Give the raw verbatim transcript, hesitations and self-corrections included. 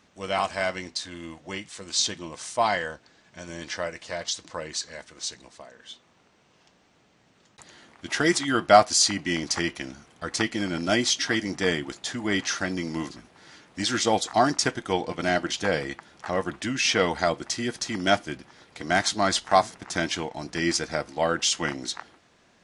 without having to wait for the signal to fire and then try to catch the price after the signal fires. The trades that you're about to see being taken are taken in a nice trading day with two-way trending movement. These results aren't typical of an average day, however do show how the T F T method can maximize profit potential on days that have large swings